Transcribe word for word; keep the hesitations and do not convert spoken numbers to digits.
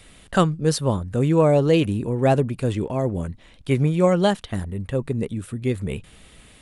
Come, Miss Vaughn, though you are a lady, or rather because you are one, give me your left hand in token that you forgive me."